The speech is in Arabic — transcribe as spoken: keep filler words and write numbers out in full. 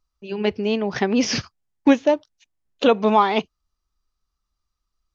يوم اتنين وخميس وسبت كلوب معاه.